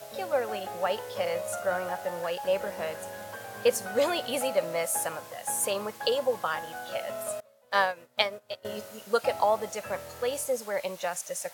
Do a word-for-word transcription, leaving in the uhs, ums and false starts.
Particularly white kids growing up in white neighborhoods, it's really easy to miss some of this. Same with able-bodied kids. Um, and you look at all the different places where injustice